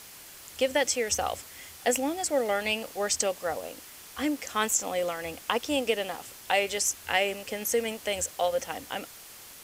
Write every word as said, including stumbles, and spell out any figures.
Give that to yourself. As long as we're learning, we're still growing. I'm constantly learning. I can't get enough. I just, I'm consuming things all the time. I'm